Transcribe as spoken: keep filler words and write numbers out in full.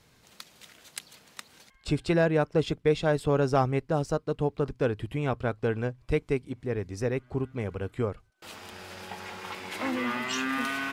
Çiftçiler yaklaşık beş ay sonra zahmetli hasatla topladıkları tütün yapraklarını tek tek iplere dizerek kurutmaya bırakıyor.